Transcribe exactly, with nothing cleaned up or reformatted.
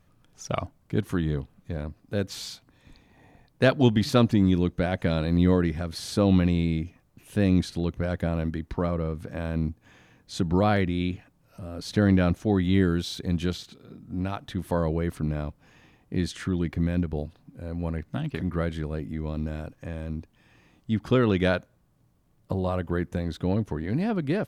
So good for you. Yeah, that's that will be something you look back on, and you already have so many things to look back on and be proud of. And sobriety, uh, staring down four years and just not too far away from now, is truly commendable. I want to Thank congratulate you. you on that. And you've clearly got a lot of great things going for you, and you have a gift.